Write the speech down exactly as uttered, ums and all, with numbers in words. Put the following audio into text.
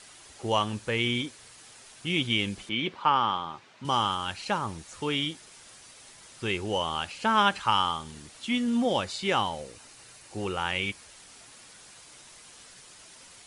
广悲，欲饮琵琶马上催。醉卧沙场君莫笑，古来